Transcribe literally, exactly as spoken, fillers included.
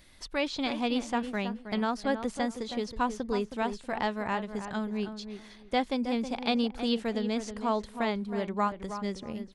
Desperation at Hetty's suffering, and also at the sense that she was possibly thrust forever out of his own reach, deafened him to any plea for the miscalled friend who had wrought this misery.